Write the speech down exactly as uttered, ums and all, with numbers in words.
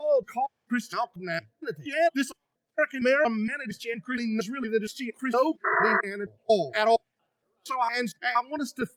all called Christian Christianity. This American humanity is really that is Christianity and all at all. So I, and I want us to